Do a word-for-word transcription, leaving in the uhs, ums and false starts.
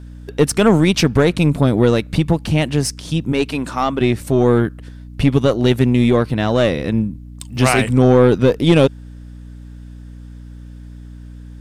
it's gonna reach a breaking point where like people can't just keep making comedy for people that live in New York and L A and just right. ignore the, you know.